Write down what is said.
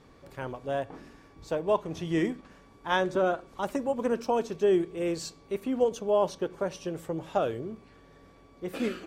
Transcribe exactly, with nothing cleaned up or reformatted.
cam up there. So welcome to you. And uh, I think what we're going to try to do is, if you want to ask a question from home, if you